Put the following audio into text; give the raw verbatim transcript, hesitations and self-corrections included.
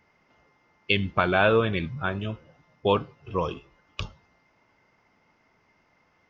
Empalado en el baño por Roy.